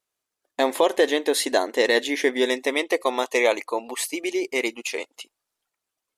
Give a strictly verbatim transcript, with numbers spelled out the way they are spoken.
È un forte agente ossidante e reagisce violentemente con materiali combustibili e riducenti.